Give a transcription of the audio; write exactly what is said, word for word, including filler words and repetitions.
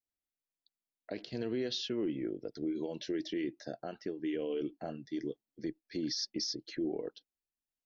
I can reassure you that we won't retreat until the oil, until the peace is secured.